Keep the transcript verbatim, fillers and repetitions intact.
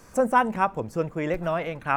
สั้นๆครับผมชวนคุยเล็กน้อยเองครับ